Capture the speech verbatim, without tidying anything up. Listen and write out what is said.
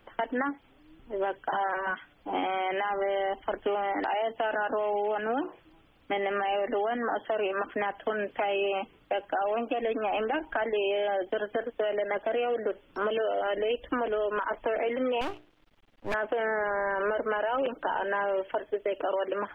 ተፈትና በቃ ናብ ፍርዱ አያሰራሩ ወኑ ምንም አይወልወን ማሰሪ ምክንያቱን ታይ በቃ ወንጀለኛ እምባክ ካለ ዝርዝር ዘለ ነገር ያውሉ ሙሉ ለይት ሙሉ ማአቶ ዕልምያ ናብ ምርመራው እንካ ናብ ፍርድ ዘይቀርወል